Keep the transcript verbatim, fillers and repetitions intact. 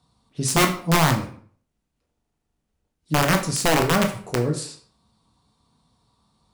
He said, why? You have to say your life, of course.